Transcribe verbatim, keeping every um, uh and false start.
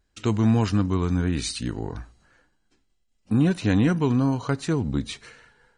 чтобы можно было навесть его. Нет, я не был, но хотел быть.